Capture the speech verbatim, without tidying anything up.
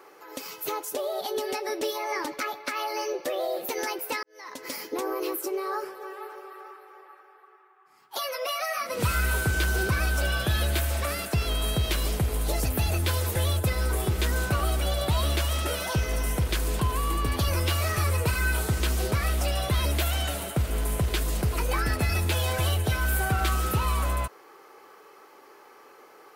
Touch me and you'll never be alone. I island breeze and lights down low. No one has to know. In the middle of the night, in my dreams, my dreams, you should see the things we do, baby, baby. In the middle of the night, in my dreams, I know I'm gonna be with you, so